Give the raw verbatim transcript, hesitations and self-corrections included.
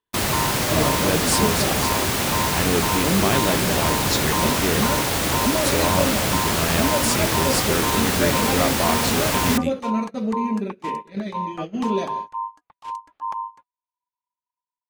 web sources. I know it made my life a lot easier if I did. So I'll keep an eye out and see if we'll start integrating Dropbox or anything. நடத்த முடியும் இருக்கு. ஏன்னா இந்த ஊர்ல